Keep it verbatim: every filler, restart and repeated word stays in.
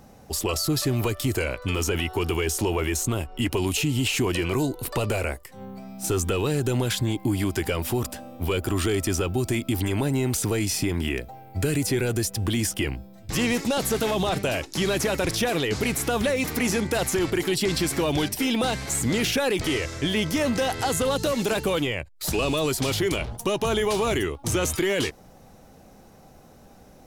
С лососем Вакита. Назови кодовое слово «Весна» и получи еще один ролл в подарок. Создавая домашний уют и комфорт, вы окружаете заботой и вниманием свои семьи. Дарите радость близким. девятнадцатого марта кинотеатр «Чарли» представляет презентацию приключенческого мультфильма «Смешарики. Легенда о золотом драконе». Сломалась машина, попали в аварию, застряли.